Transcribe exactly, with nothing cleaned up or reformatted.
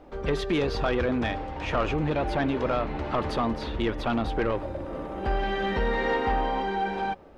S B S հայերենն է, շարժուն հեռացայինի վրա, առցանց և ցանասպիրով։